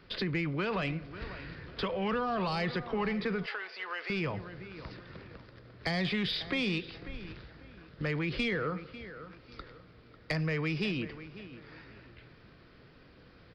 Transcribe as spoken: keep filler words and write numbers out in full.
to be willing to order our lives according to the truth you reveal. As you speak, may we hear and may we heed.